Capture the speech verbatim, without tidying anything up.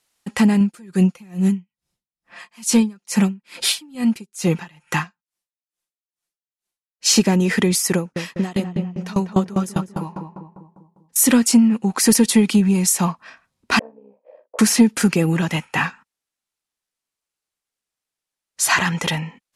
나타난 붉은 태양은 해질녘처럼 희미한 빛을 발했다. 시간이 흐를수록 날은 더욱 어두워졌고 쓰러진 옥수수 줄기 위에서 바람이 구슬프게 울어댔다. 사람들은